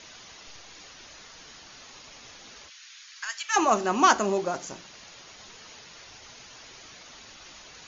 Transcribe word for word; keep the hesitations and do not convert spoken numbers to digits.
А тебя можно матом ругаться.